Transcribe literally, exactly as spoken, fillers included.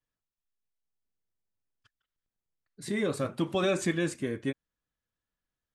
Sí, o sea, tú podrías decirles que